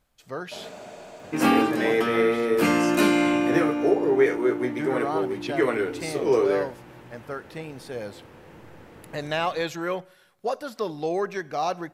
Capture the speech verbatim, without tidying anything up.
verse. He's originated. And then, or we, we, we'd be going to, we'd be going to a solo there. And thirteen says, and now Israel, what does the Lord your God require